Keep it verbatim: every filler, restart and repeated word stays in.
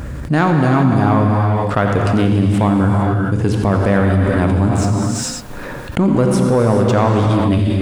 Now, now, now, cried the Canadian farmer with his barbarian benevolence. Don't let's spoil a jolly evening